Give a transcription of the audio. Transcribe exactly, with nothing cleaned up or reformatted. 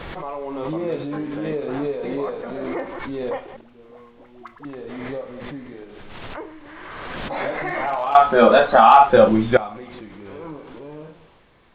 I don't want to know. Yeah, dude, yeah, yeah, yeah, yeah, yeah. Yeah, you got me too good. That's how I felt. That's how I felt when you got me too good.